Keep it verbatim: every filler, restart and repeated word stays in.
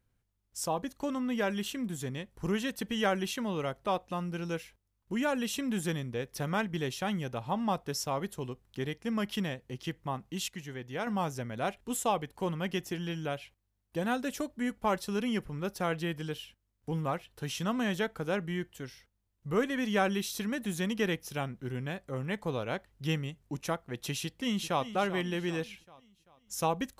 Sabit konumlu yerleşim düzeni, proje tipi yerleşim olarak da adlandırılır. Bu yerleşim düzeninde temel bileşen ya da ham madde sabit olup gerekli makine, ekipman, iş gücü ve diğer malzemeler bu sabit konuma getirilirler. Genelde çok büyük parçaların yapımında tercih edilir. Bunlar taşınamayacak kadar büyüktür. Böyle bir yerleştirme düzeni gerektiren ürüne örnek olarak gemi, uçak ve çeşitli inşaatlar verilebilir. Sabit